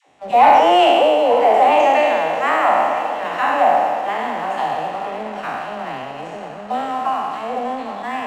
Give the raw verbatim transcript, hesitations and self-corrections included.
แก้วอี้แต่จะให้ฉันไปหาข้าวหาข้าวเถอะร้านอาหารตามสั่งนี้เขาจะนึ่งผักให้ใหม่ซึ่งมาเปล่าให้ฉันนั่งทำให้